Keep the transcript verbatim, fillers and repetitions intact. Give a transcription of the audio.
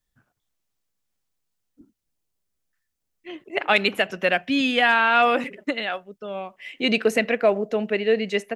Ho iniziato terapia, ho ho avuto io dico sempre che ho avuto un periodo di gestazione